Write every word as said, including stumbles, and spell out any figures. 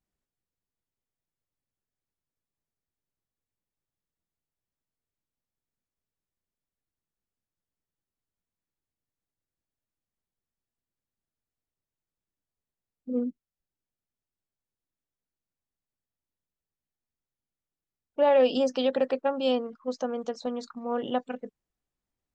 Mm. Claro, y es que yo creo que también justamente el sueño es como la parte